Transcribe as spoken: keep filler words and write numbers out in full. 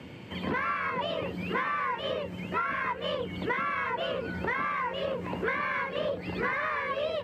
Mommy! Mommy! Mommy! Mommy! Mommy! Mommy!